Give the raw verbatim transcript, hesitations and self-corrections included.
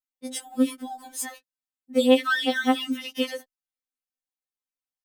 ദയവായി ആരും വിളിക്കരുത്.